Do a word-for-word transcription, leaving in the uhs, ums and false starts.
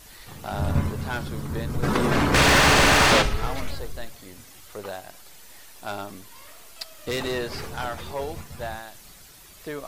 uh, the times we've been with you. So I want to say thank you for that. Um, it is our hope that through